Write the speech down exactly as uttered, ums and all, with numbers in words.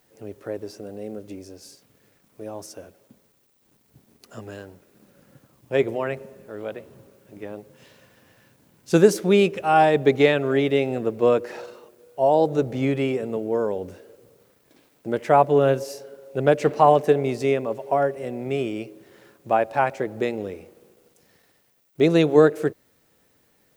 And we pray this in the name of Jesus. We all said, amen. Hey, good morning, everybody, again. So this week I began reading the book, All the Beauty in the World, the Metropolis, the Metropolitan Museum of Art and Me by Patrick Bingley. Bingley worked for